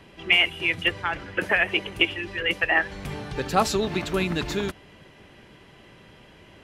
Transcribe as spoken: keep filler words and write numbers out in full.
Comanche have just had the perfect conditions really for them. The tussle between the two